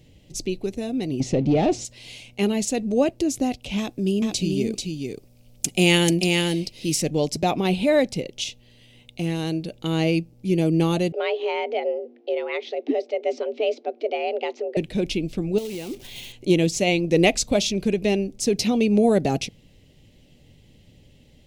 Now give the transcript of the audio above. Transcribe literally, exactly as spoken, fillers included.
speak with him? And he said, yes. And I said, what does that cap mean cap to mean you? To you? And, and he said, well, it's about my heritage. And I, you know, nodded my head and, you know, actually posted this on Facebook today and got some good coaching from William, you know, saying the next question could have been, so tell me more about your